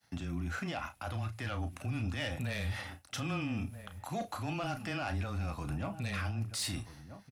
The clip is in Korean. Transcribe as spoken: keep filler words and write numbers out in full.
이제 우리 흔히 아동 학대라고 보는데 네. 저는 네. 꼭 그것만 학대는 아니라고 생각하거든요. 네. 방치,